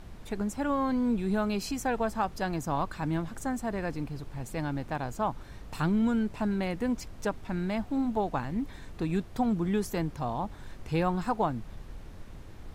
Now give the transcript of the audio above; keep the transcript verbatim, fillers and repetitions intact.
최근 새로운 유형의 시설과 사업장에서 감염 확산 사례가 지금 계속 발생함에 따라서 방문 판매 등 직접 판매, 홍보관, 또 유통 물류센터, 대형 학원,